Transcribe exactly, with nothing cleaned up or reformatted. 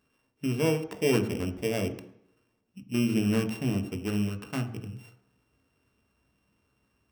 He was very cordial and polite, leaving no chance of winning their confidence.